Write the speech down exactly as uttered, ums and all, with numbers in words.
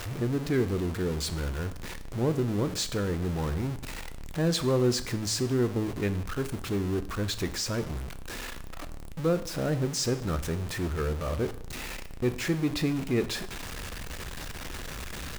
in the dear little girl's manner, more than once during the morning, as well as considerable imperfectly repressed excitement. But I had said nothing to her about it, attributing it